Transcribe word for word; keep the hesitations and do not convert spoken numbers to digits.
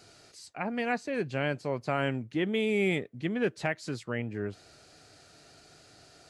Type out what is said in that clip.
I mean, I say the Giants all the time. Give me, give me the Texas Rangers.